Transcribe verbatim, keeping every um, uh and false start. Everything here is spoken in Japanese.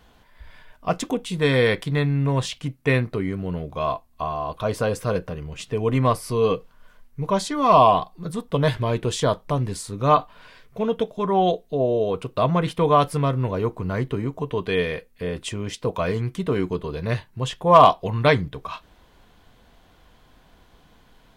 あちこちで記念の式典というものが開催されたりもしております。昔はずっとね、毎年あったんですが、このところ、ちょっとあんまり人が集まるのが良くないということで、えー、中止とか延期ということでね、もしくはオンラインとか、